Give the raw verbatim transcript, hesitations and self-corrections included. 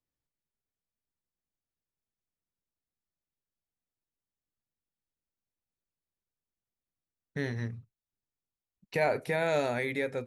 हम्म हम्म। क्या क्या आइडिया था